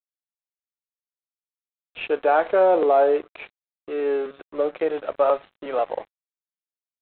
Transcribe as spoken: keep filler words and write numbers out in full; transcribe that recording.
Shadaka Lake is located above sea level.